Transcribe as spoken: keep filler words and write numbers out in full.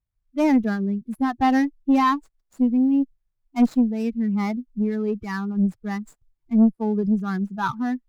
"There, darling, is that better?" he asked, soothingly, as she laid her head wearily down on his breast, and he folded his arms about her.